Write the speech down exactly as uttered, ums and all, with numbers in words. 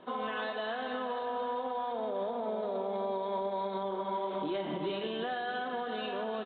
على نور يهدي الله لنوره